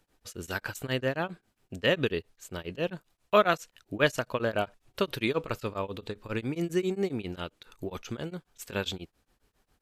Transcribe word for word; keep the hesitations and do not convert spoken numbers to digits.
Zacka Snydera, Debry Snyder oraz Wesa Collera. To trio pracowało do tej pory między innymi nad Watchmen, Strażnicy